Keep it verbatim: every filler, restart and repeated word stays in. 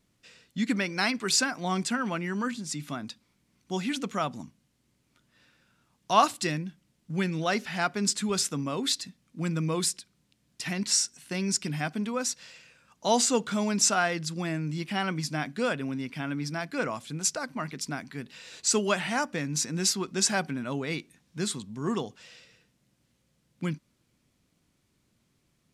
You could make nine percent long-term on your emergency fund. Well, here's the problem. Often, when life happens to us the most, when the most tense things can happen to us, also coincides when the economy's not good. And when the economy's not good, often the stock market's not good. So what happens, and this this happened in oh eight, this was brutal. When